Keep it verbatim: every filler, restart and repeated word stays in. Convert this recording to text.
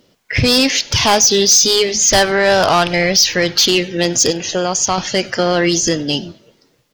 Kreeft has received several honors for achievements in philosophical reasoning.